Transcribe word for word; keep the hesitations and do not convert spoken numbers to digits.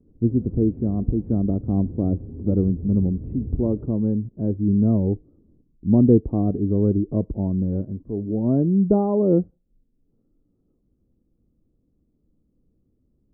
Visit the Patreon, patreon.com slash veterans minimum. Cheap plug coming, as you know. Monday Pod is already up on there. And for one dollar,